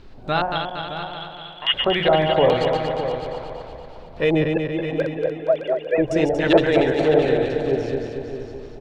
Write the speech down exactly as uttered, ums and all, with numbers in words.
That's pretty darn close. And it, it, it, it, it's in everything you're doing.